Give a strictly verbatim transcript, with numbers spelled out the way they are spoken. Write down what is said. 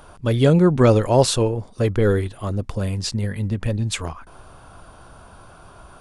My younger brother also lay buried on the plains near Independence Rock.